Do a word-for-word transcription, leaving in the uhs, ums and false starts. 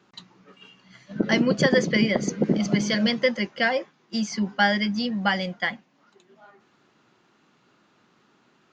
Hay muchas despedidas, especialmente entre Kyle y su padre Jim Valentine.